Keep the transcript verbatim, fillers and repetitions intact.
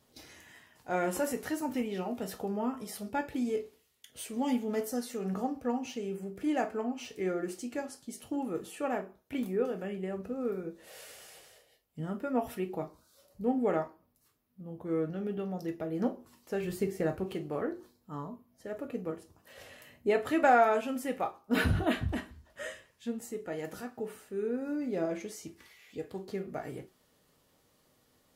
Euh, ça, c'est très intelligent parce qu'au moins, ils ne sont pas pliés. Souvent, ils vous mettent ça sur une grande planche et ils vous plient la planche. Et euh, le sticker qui se trouve sur la pliure, eh ben, il est un peu, euh, il est un peu morflé, quoi. Donc, voilà. Donc, euh, ne me demandez pas les noms. Ça, je sais que c'est la Pokéball. Hein, c'est la Pokéball, ça. Et après, bah, je ne sais pas. Je ne sais pas. Il y a Dracofeu, il y a, je sais plus, il y a Poké... Bah, il y a...